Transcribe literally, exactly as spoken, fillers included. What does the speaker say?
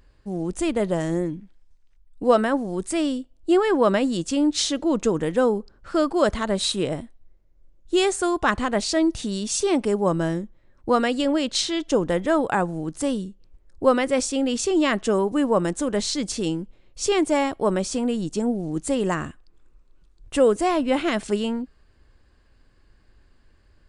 无罪的人。我们无罪，因为我们已经吃过主的肉，喝过他的血。耶稣把他的身体献给我们，我们因为吃主的肉而无罪。我们在心里信仰主为我们做的事情，现在我们心里已经无罪了。主在约翰福音